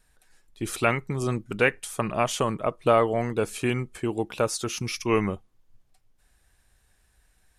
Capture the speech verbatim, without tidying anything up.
Die Flanken sind bedeckt von Asche und Ablagerungen der vielen pyroklastischen Ströme.